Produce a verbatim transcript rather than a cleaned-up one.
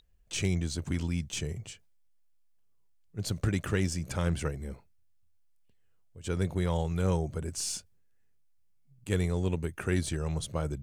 changes if we lead change. We're in some pretty crazy times right now, which I think we all know, but it's getting a little bit crazier almost by the